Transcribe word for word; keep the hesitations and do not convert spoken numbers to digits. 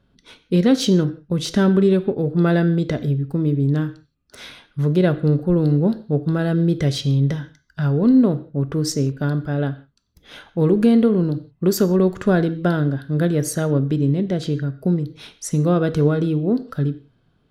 era kino okitambulireko okumala mita ebikumi bina. Vugira ku nkulungo okumala mita kyenda, awo nno otuuse e Kampala. Olugendo luno lusobola okutwala ebbanga nga lya ssaawa bbiri n'eddakiika kkumi singa waba tewaliiwo kali